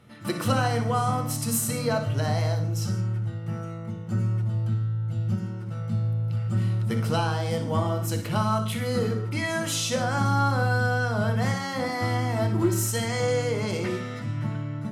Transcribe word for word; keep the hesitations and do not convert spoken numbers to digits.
The client wants to see our plans. The client wants a contribution, and we say